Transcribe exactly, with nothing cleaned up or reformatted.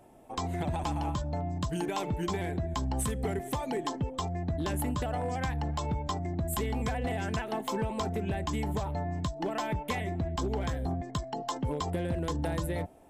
Bira Binen, Super Family. La Sintara Wara, Singale Anaga Fulomotu La Diva, Wara Gang, ouais. Auquel no daze.